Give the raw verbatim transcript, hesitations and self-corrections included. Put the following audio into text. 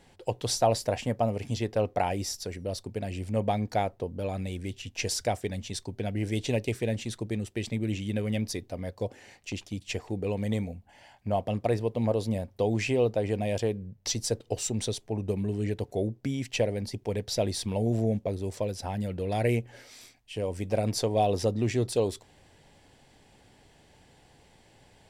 O to stál strašně pan vrchní ředitel Price, což byla skupina Živnobanka, to byla největší česká finanční skupina, protože většina těch finančních skupin úspěšných byli Židi nebo Němci, tam jako češtích Čechů bylo minimum. No a pan Price o tom hrozně toužil, takže na jaře třicet osm se spolu domluvili, že to koupí, v červenci podepsali smlouvu, on pak zoufale zháněl dolary, že ho vydrancoval, zadlužil celou skupinu.